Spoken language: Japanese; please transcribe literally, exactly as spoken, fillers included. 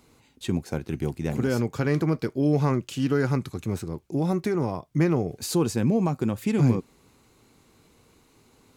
注目されている病気であります。これあの加齢に伴って黄斑、黄色い斑と書きますが、黄斑というのは目のそうですね、網膜のフィルム、はい